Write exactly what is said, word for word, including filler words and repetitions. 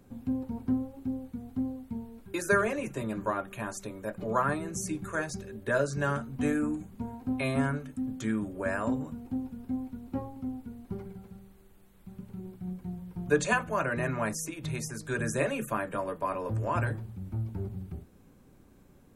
Is there anything in broadcasting that Ryan Seacrest does not do and do well? The tap water in N Y C tastes as good as any five dollar bottle of water.